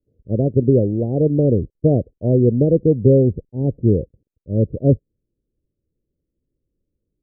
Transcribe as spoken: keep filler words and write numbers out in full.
Now, that could be a lot of money, but are your medical bills accurate? Uh, it's